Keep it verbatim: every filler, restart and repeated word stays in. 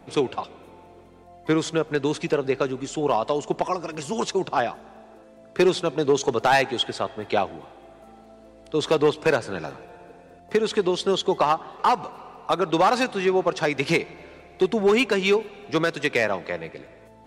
उसे उठा। फिर उसने अपने दोस्त की तरफ देखा जो कि सो रहा था, उसको पकड़ करके जोर से उठाया। फिर उसने अपने दोस्त को बताया कि उसके साथ में क्या हुआ। तो उसका दोस्त फिर हंसने लगा। फिर उसके दोस्त ने उसको कहा, अब अगर दोबारा से तुझे वो परछाई दिखे तो तू वही कहियो जो मैं तुझे कह रहा हूं कहने के लिए।